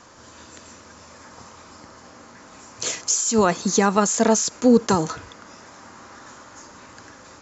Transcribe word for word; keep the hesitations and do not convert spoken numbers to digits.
все я вас распутал